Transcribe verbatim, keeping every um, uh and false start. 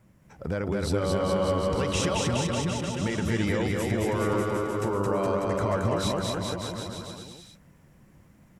That it was, that it was uh, Blake Shelton made a video for, for uh, the Cardinals.